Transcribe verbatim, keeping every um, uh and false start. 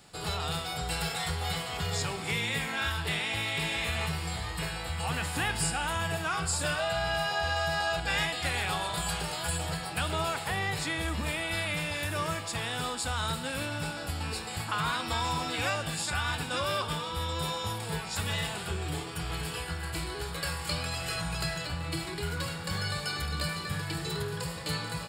So here I am on the flip side of lonesome and down. No more hands you win or tails I lose. I'm on the other side of lonesome and blue.